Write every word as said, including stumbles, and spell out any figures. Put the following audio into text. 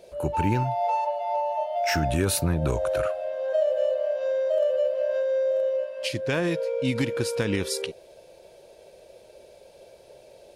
Куприн – чудесный доктор. Читает Игорь Костолевский.